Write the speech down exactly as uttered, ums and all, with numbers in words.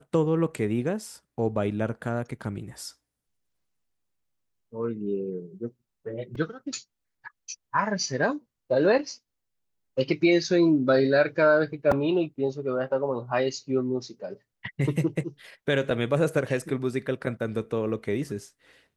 todo lo que digas o bailar cada que camines? Oye, yo, eh, yo creo que ah, ¿será? Tal vez. Es que pienso en bailar cada vez que camino y pienso que voy a estar como en High School Musical. Pero también vas a estar High School Musical cantando todo lo que dices.